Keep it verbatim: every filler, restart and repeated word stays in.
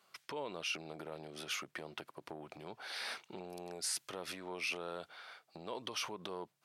po naszym nagraniu w zeszły piątek po południu sprawiło, że no, doszło do